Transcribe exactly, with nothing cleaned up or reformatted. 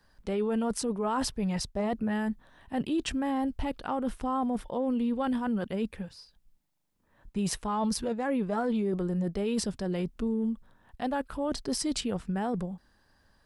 They were not so grasping as Batman, and each man pegged out a farm of only one hundred acres. These farms were very valuable in the days of the late boom, and are called the City of Melbourne.